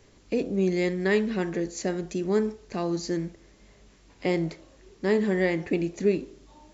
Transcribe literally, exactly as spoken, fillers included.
eight million nine hundred seventy one thousand and nine hundred and twenty three